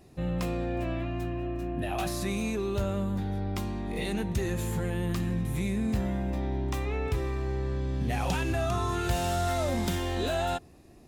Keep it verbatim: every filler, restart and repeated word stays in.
Now I see love in a different view. Now I know